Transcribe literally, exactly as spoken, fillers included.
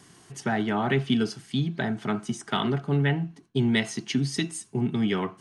Zwei Jahre Philosophie beim Franziskanerkonvent in Massachusetts und New York.